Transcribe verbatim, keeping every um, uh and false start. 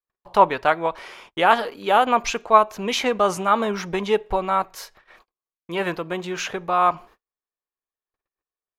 tobie, tak? Bo ja, ja na przykład, my się chyba znamy już będzie ponad, nie wiem, to będzie już chyba